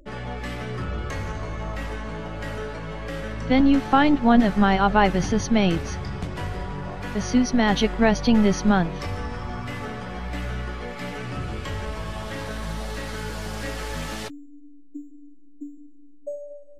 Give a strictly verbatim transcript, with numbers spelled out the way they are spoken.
Then you find one of my Avivasis maids. Vasu's magic resting this month.